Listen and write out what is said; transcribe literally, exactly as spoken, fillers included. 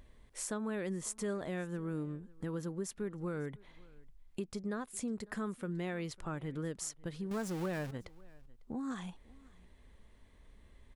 Somewhere in the still air of the room there was a whispered word. It did not seem to come from Mary's parted lips, but he was aware of it. Why?